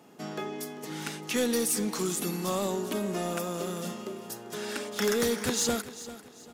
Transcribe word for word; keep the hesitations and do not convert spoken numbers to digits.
Келесің көздің алдына, екі жақ